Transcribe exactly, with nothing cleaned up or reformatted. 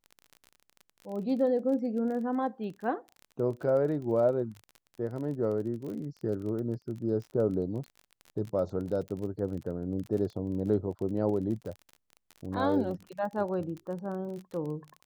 Oye, ¿y ¿dónde consigue uno esa matica? Toca averiguar, el- déjame yo averiguo y si algo en estos días que hablemos, te paso el dato porque a mí también me interesó, a mí me lo dijo, fue mi abuelita una Ah, vez. no, es que las abuelitas saben todo.